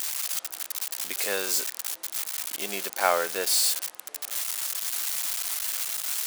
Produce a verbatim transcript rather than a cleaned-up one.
because you need to power this